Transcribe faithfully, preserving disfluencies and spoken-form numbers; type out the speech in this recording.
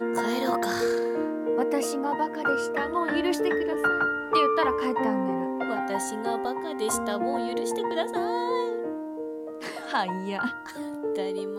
帰ろうか。私がバカでした、もう許してくださいって言ったら帰ってあげる。私がバカでした、もう許してください。はいや当たり前。